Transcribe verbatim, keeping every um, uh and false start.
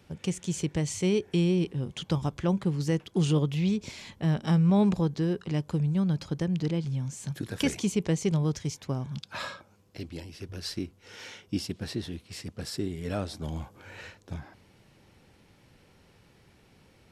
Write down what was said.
qu'est-ce qui s'est passé et euh, tout en rappelant que vous êtes aujourd'hui euh, un membre de la communion Notre-Dame de l'Alliance. Tout à fait. Qu'est-ce qui s'est passé dans votre histoire ? ah, Eh bien, il s'est passé, il s'est passé ce qui s'est passé, hélas, dans... dans...